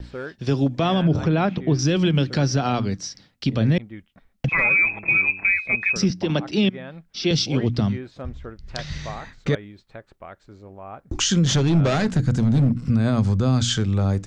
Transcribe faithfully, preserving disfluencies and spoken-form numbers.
ורובם המוחלט עוזב למרכז הארץ, כי בנגב סיסטם מתאים שישאיר אותם. כשנשארים בהייטק, אתם יודעים, תנאי העבודה של ההייטק